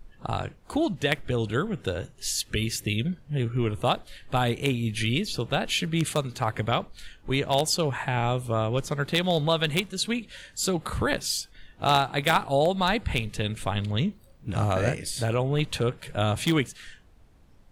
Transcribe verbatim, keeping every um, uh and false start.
Uh, cool deck builder with the space theme, who would have thought, by A E G, so that should be fun to talk about. We also have uh, what's on our table in Love and Hate this week. So, Chris, uh, I got all my paint in finally. Nice. Uh, that, that only took uh, a few weeks.